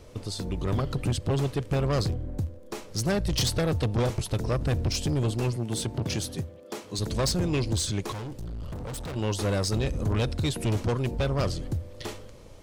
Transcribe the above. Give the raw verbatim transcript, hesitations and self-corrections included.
се до грама, като използвате первази. Знаете, че старата боя по стъклата е почти невъзможно да се почисти. Затова са ви нужни силикон, остър нож за рязане, рулетка и стиропорни первази.